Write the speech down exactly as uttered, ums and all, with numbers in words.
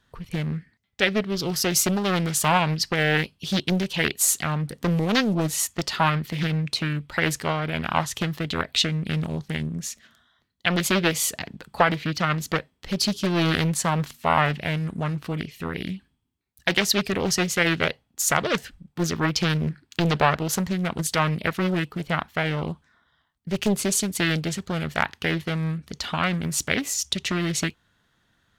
with him. David was also similar in the Psalms, where he indicates um, that the morning was the time for him to praise God and ask him for direction in all things. And we see this quite a few times, but particularly in Psalm five and one forty-three. I guess we could also say that Sabbath was a routine in the Bible, something that was done every week without fail. The consistency and discipline of that gave them the time and space to truly seek